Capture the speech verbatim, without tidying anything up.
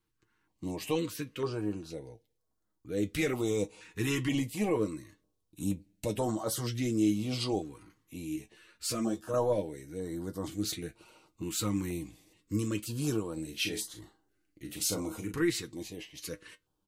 Ну, что он, кстати, тоже реализовал. Да, и первые реабилитированные, и потом осуждение Ежова, и самой кровавой, да, и в этом смысле, ну, самые немотивированные части этих самых репрессий, относящихся